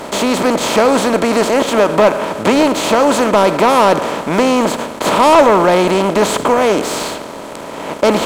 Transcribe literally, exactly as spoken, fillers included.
She's been chosen to be this instrument, but being chosen by God means tolerating disgrace. And